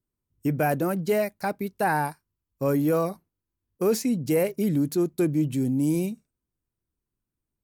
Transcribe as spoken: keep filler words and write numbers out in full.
Ìbàdàn jẹ́ kápítà Ọ̀yọ́, ó sì jẹ́ ìlú tó tóbi jù ní